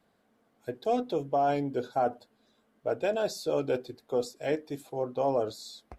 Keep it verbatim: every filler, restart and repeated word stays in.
I thought of buying the hat, but then I saw that it cost eighty-four dollars.